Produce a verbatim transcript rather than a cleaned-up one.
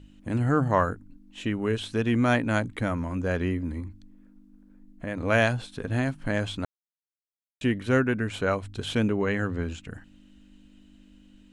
In her heart she wished that he might not come on that evening. At last, at half past nine, she exerted herself to send away her visitor.